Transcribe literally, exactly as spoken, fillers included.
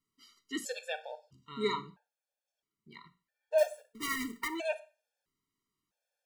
Just an example. Um, yeah. Yeah. That is, I mean,